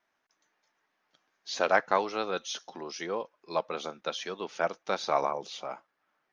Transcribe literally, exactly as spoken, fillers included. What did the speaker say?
Serà causa d'exclusió la presentació d'ofertes a l'alça.